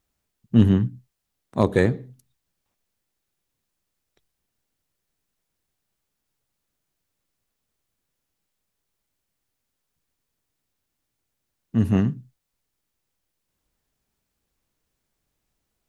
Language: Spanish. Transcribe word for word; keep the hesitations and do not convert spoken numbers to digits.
Ujú. Ok. Ujú.